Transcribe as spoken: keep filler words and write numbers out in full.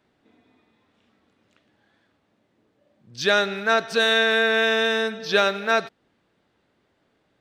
جنت جنت